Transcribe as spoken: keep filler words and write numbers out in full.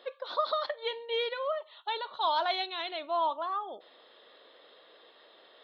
พี่กรณ์ยินดีด้วย เฮ้ย แล้วขออะไรยังไงไหนบอกเล่า